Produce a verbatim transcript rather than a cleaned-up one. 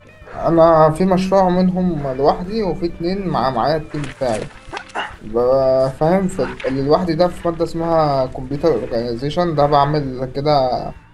انا في مشروع منهم لوحدي، وفي اتنين مع معايا التيم بتاعي. ب- فاهم، في اللي لوحدي ده في مادة اسمها كمبيوتر اورجانيزيشن، ده بعمل كده